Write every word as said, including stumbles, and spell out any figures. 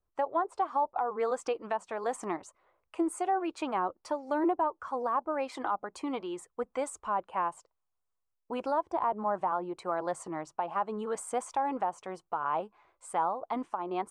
that wants to help our real estate investor listeners, consider reaching out to learn about collaboration opportunities with this podcast. We'd love to add more value to our listeners by having you assist our investors buy, sell, and finance